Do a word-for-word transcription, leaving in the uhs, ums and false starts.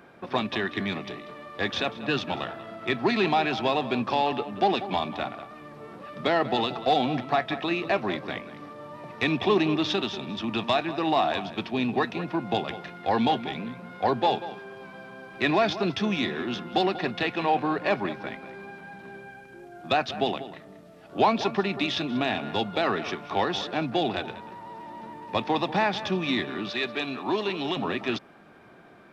the frontier community, except dismaler. It really might as well have been called Bullock, Montana. Bear Bullock owned practically everything, including the citizens who divided their lives between working for Bullock or moping or both. In less than two years, Bullock had taken over everything. That's Bullock. Once a pretty decent man, though bearish, of course, and bullheaded. But for the past two years, he had been ruling Limerick as